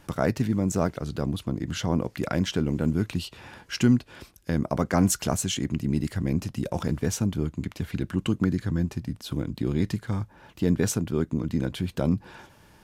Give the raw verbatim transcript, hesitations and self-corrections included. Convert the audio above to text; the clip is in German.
Breite, wie man sagt. Also da muss man eben schauen, ob die Einstellung dann wirklich stimmt. Ähm, aber ganz klassisch eben die Medikamente, die auch entwässernd wirken. Es gibt ja viele Blutdruckmedikamente, die sogenannten Diuretika, die entwässernd wirken und die natürlich dann